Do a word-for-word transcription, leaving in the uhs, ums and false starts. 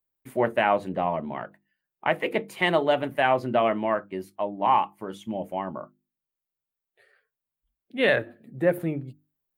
four thousand dollar mark. I think a ten, eleven thousand dollar mark is a lot for a small farmer. Yeah, definitely